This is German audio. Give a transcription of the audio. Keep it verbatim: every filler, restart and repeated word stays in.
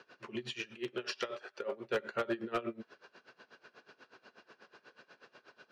politische Gegner statt, darunter Kardinal